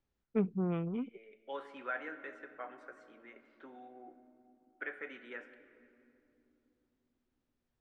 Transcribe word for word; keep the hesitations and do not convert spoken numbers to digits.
Ujú. Eh, o si varias veces vamos al cine, ¿tú preferirías